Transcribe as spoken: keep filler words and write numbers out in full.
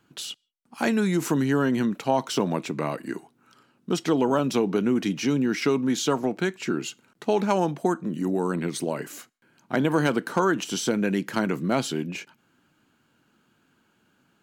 I knew you from hearing him talk so much about you. Mister Lorenzo Benuti Junior showed me several pictures, told how important you were in his life. I never had the courage to send any kind of message.